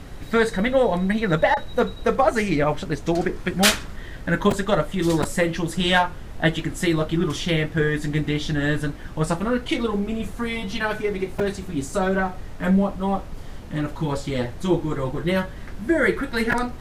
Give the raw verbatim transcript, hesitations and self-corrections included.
first come in, oh, I'm hearing the bat, the, the buzzer here. I'll shut this door a bit, bit more. And of course, they've got a few little essentials here. As you can see, like your little shampoos and conditioners and all stuff. Another cute little mini fridge, you know, if you ever get thirsty for your soda and whatnot. And of course, yeah, it's all good, all good. Now, very quickly, Helen,